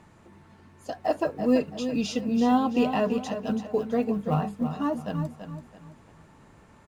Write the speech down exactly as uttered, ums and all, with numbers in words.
So if it worked, you should now be able to import Dragonfly from Python.